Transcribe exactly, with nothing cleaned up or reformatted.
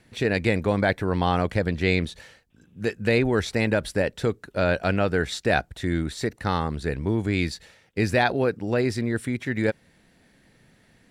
And again, going back to Romano, Kevin James, th- they were stand-ups that took uh, another step to sitcoms and movies. Is that what lays in your future? Do you have